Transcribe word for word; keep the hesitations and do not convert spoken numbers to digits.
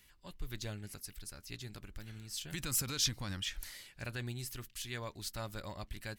odpowiedzialny za cyfryzację. Dzień dobry, panie ministrze. Witam serdecznie, kłaniam się. Rada Ministrów przyjęła ustawę o aplikacji